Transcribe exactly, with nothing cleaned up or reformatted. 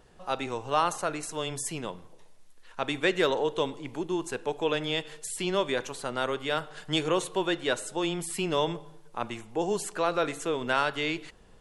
aby ho hlásali svojim synom. Aby vedelo o tom i budúce pokolenie, synovia, čo sa narodia, nech rozpovedia svojim synom, aby v Bohu skladali svoju nádej